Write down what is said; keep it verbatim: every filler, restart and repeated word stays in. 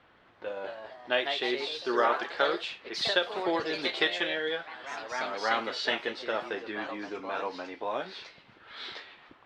The nightshades throughout the coach, except for in the kitchen area. Uh, around the sink and stuff, they do do the metal mini blinds.